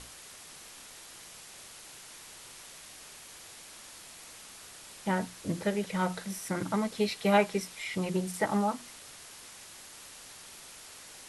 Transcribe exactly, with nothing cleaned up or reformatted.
Ya tabii ki haklısın ama keşke herkes düşünebilse ama